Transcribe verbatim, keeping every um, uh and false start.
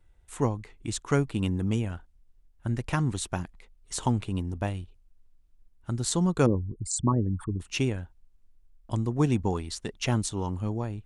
Frog is croaking in the mere, and the canvasback is honking in the bay, and the summer girl is smiling full of cheer on the willy boys that chance along her way.